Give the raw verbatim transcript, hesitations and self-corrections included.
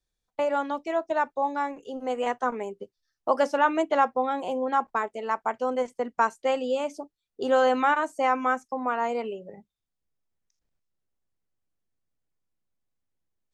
pero no quiero que la pongan inmediatamente, o que solamente la pongan en una parte, en la parte donde esté el pastel y eso, y lo demás sea más como al aire libre.